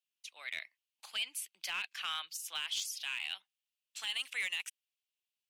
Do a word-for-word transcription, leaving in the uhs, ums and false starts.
order. Quince dot com slash style. Planning for your next